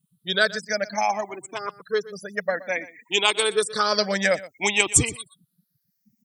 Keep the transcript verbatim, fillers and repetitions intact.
You're not just going to call her when it's time for Christmas or your birthday. You're not going to just call her when your when your teeth